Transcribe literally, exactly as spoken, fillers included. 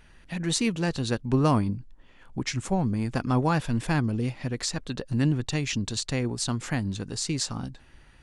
had received letters at Boulogne, which informed me that my wife and family had accepted an invitation to stay with some friends at the seaside.